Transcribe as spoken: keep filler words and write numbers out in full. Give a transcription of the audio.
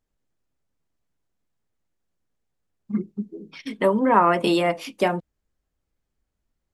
Đúng rồi thì à, chồng